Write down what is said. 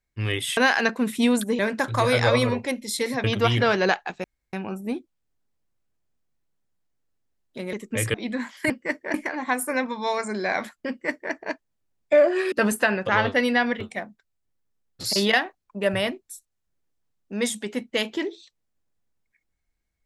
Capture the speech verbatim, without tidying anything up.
ماشي. انا انا كونفيوزد، لو انت دي قوي حاجة قوي أغرب. ممكن تشيلها بإيد واحدة كبيرة. ولا لا؟ فاهم قصدي؟ يعني هي تتمسك كده. بإيد واحدة. انا حاسة ان انا ببوظ اللعبة. طب استنى، تعالى خلاص. تاني نعمل ريكاب. هي جماد، مش بتتاكل،